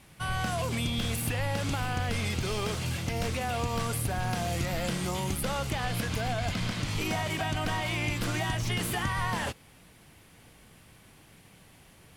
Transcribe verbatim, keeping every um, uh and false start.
見せまいと笑顔さえ覗かせたやり場のない悔しさ